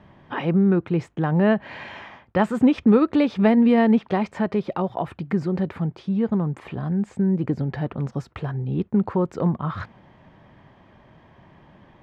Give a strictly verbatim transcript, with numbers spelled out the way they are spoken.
bleiben, möglichst lange. Das ist nicht möglich, wenn wir nicht gleichzeitig auch auf die Gesundheit von Tieren und Pflanzen, die Gesundheit unseres Planeten kurzum achten.